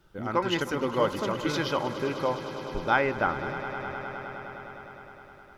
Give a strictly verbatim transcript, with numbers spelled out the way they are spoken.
Nikomu nie chce dogodzić. On pisze, że on tylko podaje dane.